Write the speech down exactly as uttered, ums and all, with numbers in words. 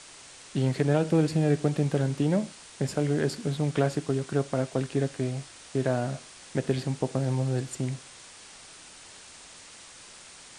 Y en general todo el cine de Quentin Tarantino es algo, es, es un clásico, yo creo, para cualquiera que quiera meterse un poco en el mundo del cine.